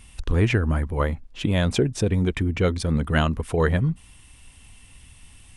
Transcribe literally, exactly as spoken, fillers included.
"With pleasure, my boy," she answered, setting the two jugs on the ground before him.